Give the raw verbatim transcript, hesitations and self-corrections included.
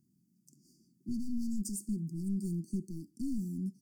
We don't want to just be bringing people in